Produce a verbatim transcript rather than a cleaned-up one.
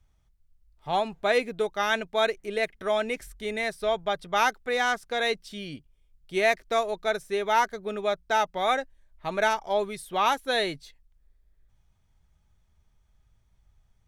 हम पैघ दोकान पर इलेक्ट्रॉनिक्स कीनयसँ बचबाक प्रयास करैत छी किएक तँ ओकर सेवाक गुणवत्ता पर हमरा अविश्वास अछि।